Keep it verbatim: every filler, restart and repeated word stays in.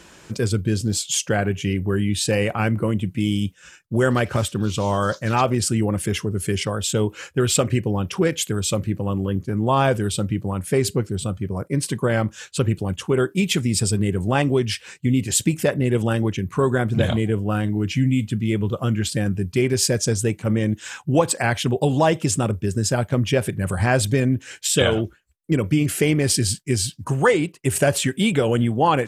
as a business strategy where you say, I'm going to be where my customers are. And obviously you want to fish where the fish are. So there are some people on Twitch. There are some people on LinkedIn Live. There are some people on Facebook. There are some people on Instagram, some people on Twitter. Each of these has a native language. You need to speak that native language and program to that yeah. native language. You need to be able to understand the data sets as they come in. What's actionable? A like is not a business outcome, Jeff. It never has been. So, yeah. you know, being famous is is great if that's your ego and you want it.